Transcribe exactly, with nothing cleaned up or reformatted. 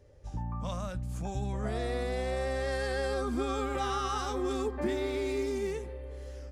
But forever I will be